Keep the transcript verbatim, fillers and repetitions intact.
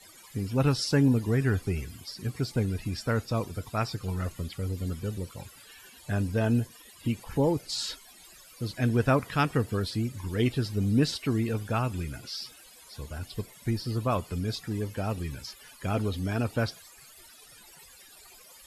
means let us sing the greater themes. Interesting that he starts out with a classical reference rather than a biblical. And then he quotes, says, and without controversy, great is the mystery of godliness. So that's what the piece is about, the mystery of godliness. God was manifest